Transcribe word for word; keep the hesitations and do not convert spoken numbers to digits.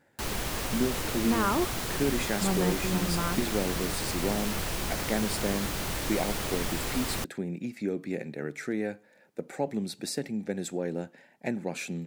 North Korea, now, Kurdish aspirations, Israel versus Iran, Afghanistan, the outbreak of peace between Ethiopia and Eritrea, the problems besetting Venezuela, and Russian